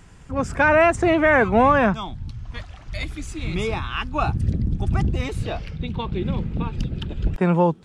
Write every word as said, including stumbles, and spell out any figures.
Os caras é sem vergonha. Não, é eficiência. Meia água? Competência. Tem coca aí não? Fácil. Tendo voltado.